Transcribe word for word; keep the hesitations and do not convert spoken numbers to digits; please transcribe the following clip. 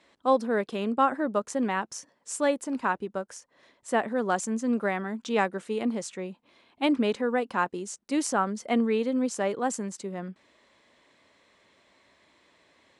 Old Hurricane bought her books and maps, slates and copybooks, set her lessons in grammar, geography, and history, and made her write copies, do sums, and read and recite lessons to him.